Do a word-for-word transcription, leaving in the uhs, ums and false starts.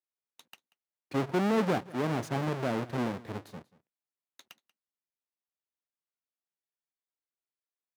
Tekun Neja yana samar da wutar lantarki.